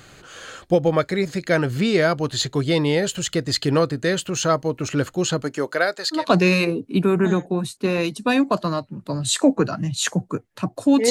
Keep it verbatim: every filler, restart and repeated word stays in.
που απομακρύνθηκαν βία από τις οικογένειές τους και τις κοινότητές τους από τους λευκούς απεικιοκράτες. Και...